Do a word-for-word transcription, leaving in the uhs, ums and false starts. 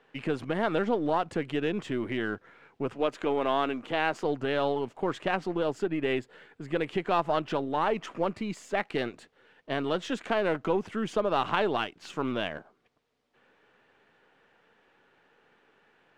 because, man, there's a lot to get into here with what's going on in Castledale. Of course, Castledale City Days is going to kick off on July twenty-second, and let's just kind of go through some of the highlights from there.